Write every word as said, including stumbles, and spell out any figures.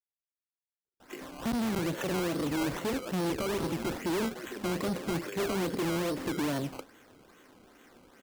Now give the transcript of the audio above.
Un modo de forma de regulació comunicada de difusió en construcció del matrimoni del civil.